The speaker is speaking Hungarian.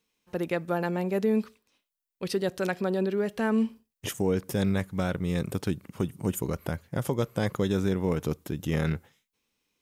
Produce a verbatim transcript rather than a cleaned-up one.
pedig ebből nem engedünk. Úgyhogy attól nagyon örültem. És volt ennek bármilyen, tehát hogy, hogy, hogy fogadták? Elfogadták, vagy azért volt ott egy ilyen